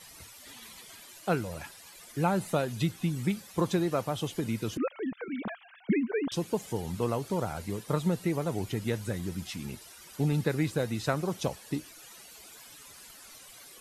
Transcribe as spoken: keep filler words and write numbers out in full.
Allora, l'Alfa G T V procedeva a passo spedito su... Sottofondo l'autoradio trasmetteva la voce di Azeglio Vicini. Un'intervista di Sandro Ciotti